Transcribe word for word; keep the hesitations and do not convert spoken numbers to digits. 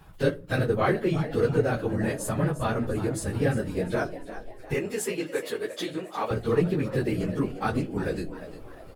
புத்தர் தனது வாழ்க்கையை துறந்ததாக உள்ள சமண பாரம்பரியம் சரியானது என்றால் தென் திசையில் பெற்ற வெற்றியும் அவர் தொடங்கி வைத்ததே என்றும் அதில் உள்ளது.